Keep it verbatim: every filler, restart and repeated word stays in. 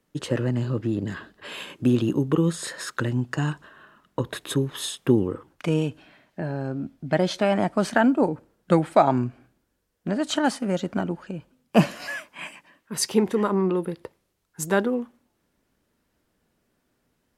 červeného vína. Bílý ubrus, sklenka, otcův stůl. Ty e, bereš to jen jako srandu, doufám. Nezačala si věřit na duchy. A s kým tu mám mluvit? S Dadul?